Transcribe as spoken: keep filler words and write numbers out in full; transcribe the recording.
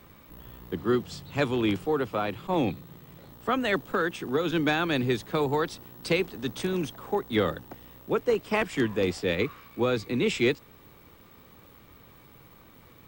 the group's heavily fortified home. From their perch, Rosenbaum and his cohorts taped the tomb's courtyard. What they captured, they say, was initiates